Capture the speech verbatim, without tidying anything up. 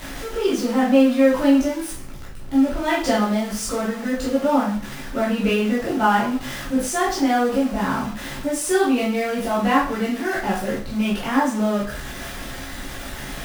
Pleased to have made your acquaintance. And the polite gentleman escorted her to the door, where he bade her good-bye with such an elegant bow that Sylvia nearly fell backward in her effort to make as low a